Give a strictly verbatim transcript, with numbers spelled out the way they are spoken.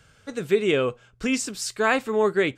For the video, please subscribe for more great